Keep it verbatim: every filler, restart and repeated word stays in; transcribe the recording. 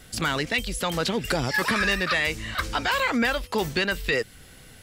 Smiley, thank you so much, oh God, for coming in today. About our medical benefit.